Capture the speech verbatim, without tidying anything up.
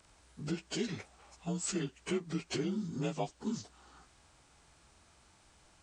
bytt til. Han fylte byttilden med vatten.